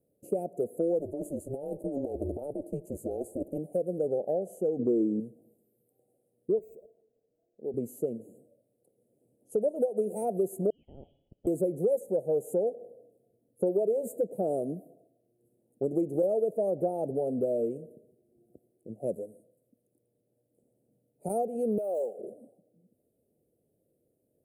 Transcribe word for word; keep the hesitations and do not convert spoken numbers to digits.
chapter four, verses nine through eleven, the Bible teaches us that in heaven there will also be worship. There will be singing. So really what we have this morning is a dress rehearsal for what is to come when we dwell with our God one day in heaven. How do you know